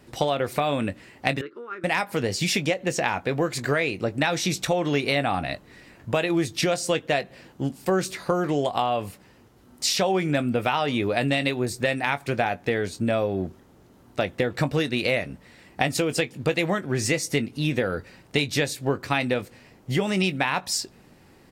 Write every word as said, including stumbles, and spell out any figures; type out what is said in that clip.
pull out her phone and be like, oh, I have an app for this. You should get this app. It works great. Like, now she's totally in on it. But it was just like that first hurdle of showing them the value. And then it was, then after that, there's no, like, they're completely in. And so it's like, but they weren't resistant either. They just were kind of, you only need maps